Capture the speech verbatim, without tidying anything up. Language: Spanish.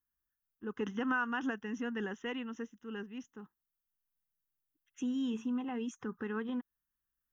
lo que llamaba más la atención de la serie, no sé si tú la has visto. Sí, sí me la he visto, pero oye,